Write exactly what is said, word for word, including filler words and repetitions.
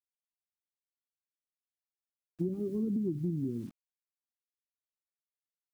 Yani olabilir, bilmiyorum.